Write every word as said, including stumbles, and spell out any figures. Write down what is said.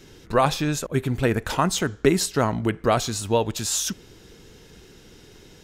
brushes, or you can play the concert bass drum with brushes as well, which is super